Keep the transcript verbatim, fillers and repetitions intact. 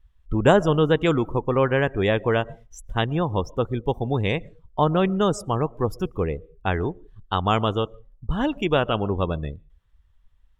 টুডা জনজাতীয় লোকসকলৰ দ্বাৰা তৈয়াৰ কৰা স্থানীয় হস্তশিল্পসমূহে অনন্য স্মাৰক প্ৰস্তুত কৰে আৰু আমাৰ মাজত ভাল কিবা এটা মনোভাৱ আনে।